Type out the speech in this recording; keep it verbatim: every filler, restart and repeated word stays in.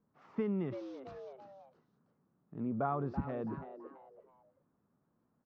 finished. And he bowed his head.